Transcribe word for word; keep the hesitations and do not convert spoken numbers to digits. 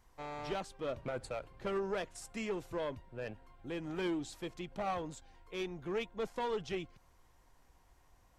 Jasper. Mozart. Correct. Steal from? Lynn. Lynn lose fifty pounds. In Greek mythology,